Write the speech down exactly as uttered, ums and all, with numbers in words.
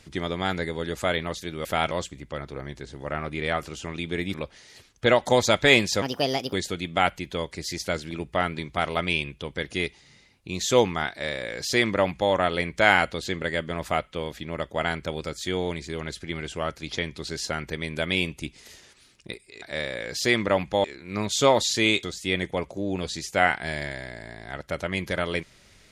L'ultima domanda che voglio fare ai nostri due fare ospiti, poi naturalmente se vorranno dire altro sono liberi di dirlo, però cosa pensano di, quella, di questo dibattito che si sta sviluppando in Parlamento? Perché insomma eh, sembra un po' rallentato, sembra che abbiano fatto finora quaranta votazioni, si devono esprimere su altri centosessanta emendamenti, eh, eh, sembra un po', non so se sostiene qualcuno, si sta eh, artatamente rallentando.